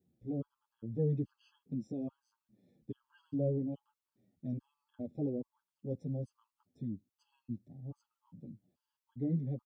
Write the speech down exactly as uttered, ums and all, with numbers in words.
deployed in very different inside. They're really low and uh, follow up what's the most to them. We're going to have